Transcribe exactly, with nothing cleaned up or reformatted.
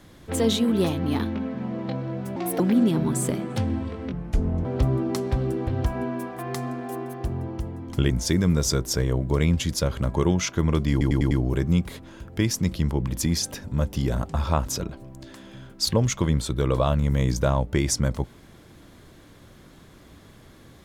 Za življenja. Spominjamo se. Leta sedemdeset se je v Gorenjčicah na Koroškem rodil urednik, pesnik in publicist Matija Ahacelj. S Slomškovim sodelovanjem je izdal pesme po